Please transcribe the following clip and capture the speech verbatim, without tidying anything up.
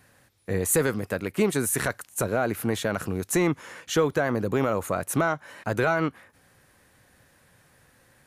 סבב מתדלקים, שזה שיחה קצרה לפני שאנחנו יוצאים, שואו טיים מדברים על ההופעה עצמה, אדרן